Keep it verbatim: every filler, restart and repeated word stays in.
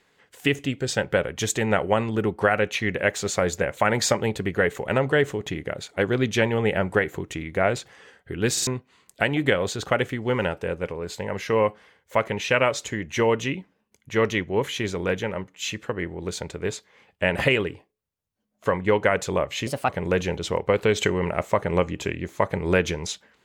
fifty percent better just in that one little gratitude exercise there, finding something to be grateful. And I'm grateful to you guys. I really genuinely am grateful to you guys who listen. And you girls, there's quite a few women out there that are listening. I'm sure fucking shout outs to Georgie, Georgie Wolf. She's a legend. I'm, she probably will listen to this. And Haley from Your Guide to Love. She's a fucking legend as well. Both those two women, I fucking love you too. You're fucking legends.